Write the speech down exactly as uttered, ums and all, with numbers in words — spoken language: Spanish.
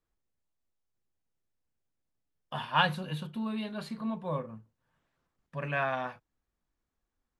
Ajá, eso, eso estuve viendo así como por, por la...